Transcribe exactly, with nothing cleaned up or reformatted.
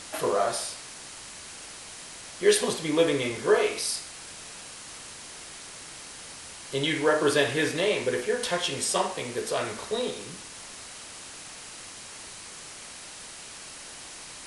for us. You're supposed to be living in grace. And you'd represent his name. But if you're touching something that's unclean,